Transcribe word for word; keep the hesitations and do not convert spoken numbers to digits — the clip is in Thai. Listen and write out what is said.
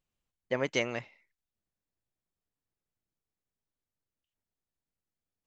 ยังไม่เจ๊งเลย